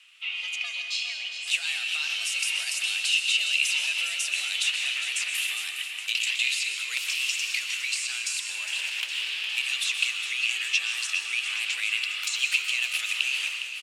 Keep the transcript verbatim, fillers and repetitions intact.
Let's go to Chili's. Try our bottomless express lunch. Chili's, pepper and some lunch, pepper and some fun. Introducing great tasting Capri Sun Sport. It helps you get re-energized and rehydrated so you can get up for the game.